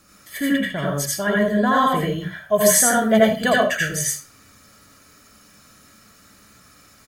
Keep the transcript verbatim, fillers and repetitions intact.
food plants by the larvae of some Lepidopterus.